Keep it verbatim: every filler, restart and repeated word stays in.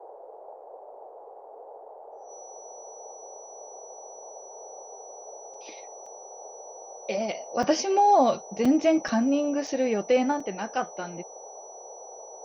え、私も全然カンニングする予定なんてなかったんで